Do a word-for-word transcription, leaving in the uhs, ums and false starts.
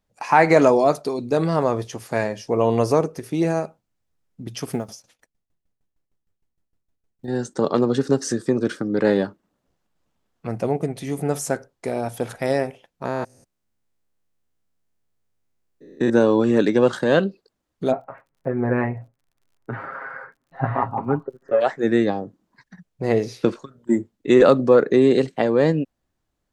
حاجة لو وقفت قدامها ما بتشوفهاش، ولو نظرت فيها بتشوف نفسك. يا اسطى انا بشوف نفسي فين غير في المرايه؟ ما انت ممكن تشوف نفسك آه، في الخيال آه. ايه ده، وهي الاجابه الخيال؟ لا، المراية. طب انت بتسوحني ليه يا عم؟ ماشي. طب خد دي، ايه اكبر ايه إيه الحيوان